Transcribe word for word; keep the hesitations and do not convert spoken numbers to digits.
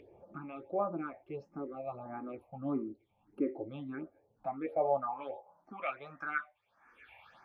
En el quadre, aquesta va delegant el fonoll, que, com ella, també fa bona olor, cura el ventre